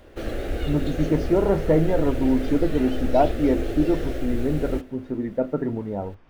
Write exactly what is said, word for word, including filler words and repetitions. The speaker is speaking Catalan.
Notificació, ressenya, resolució de caducitat i arxiu del procediment de responsabilitat patrimonial.